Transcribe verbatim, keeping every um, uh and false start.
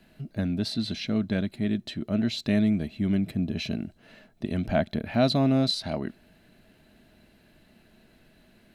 and this is a show dedicated to understanding the human condition, the impact it has on us, how we